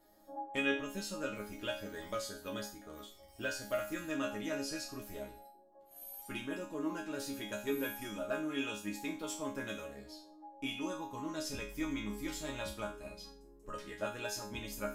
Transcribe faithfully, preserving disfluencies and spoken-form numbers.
En el proceso del reciclaje de envases domésticos, la separación de materiales es crucial. Primero con una clasificación del ciudadano en los distintos contenedores y luego con una selección minuciosa en las plantas, propiedad de las administraciones.